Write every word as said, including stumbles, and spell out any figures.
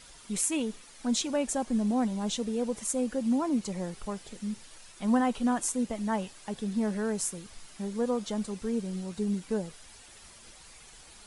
You see, when she wakes up in the morning I shall be able to say good morning to her, poor kitten, and when I cannot sleep at night I can hear her asleep. Her little gentle breathing will do me good."